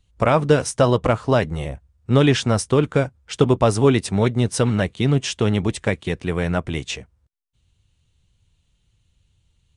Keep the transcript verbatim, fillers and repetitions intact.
Правда, стало прохладнее, но лишь настолько, чтобы позволить модницам накинуть что-нибудь кокетливое на плечи.